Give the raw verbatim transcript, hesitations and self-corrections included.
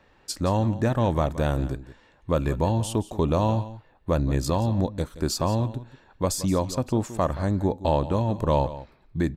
اسلام در آوردند و لباس و کلاه و نظام و اقتصاد و سیاست و فرهنگ و آداب را به